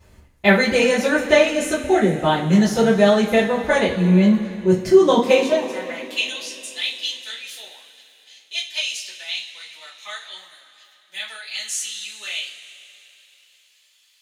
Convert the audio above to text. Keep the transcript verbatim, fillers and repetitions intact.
Every Day is Earth Day is supported by Minnesota Valley Federal Credit Union with two locations in Mankato since nineteen thirty-four. It pays to bank where you are part owner. Member N C U A.